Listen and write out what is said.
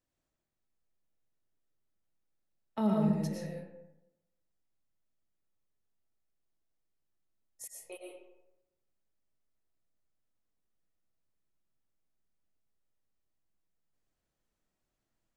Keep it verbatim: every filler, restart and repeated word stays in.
Oh, meu Deus. Sim.